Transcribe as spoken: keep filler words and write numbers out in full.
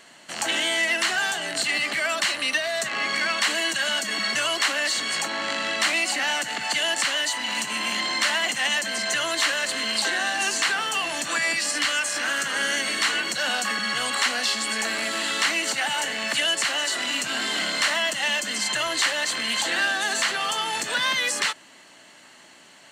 Just don't waste my